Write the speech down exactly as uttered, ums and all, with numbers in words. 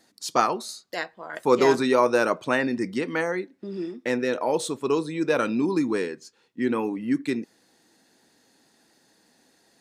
spouse. That part. For yeah. those of y'all that are planning to get married. Mm-hmm. And then also for those of you that are newlyweds, you know, you can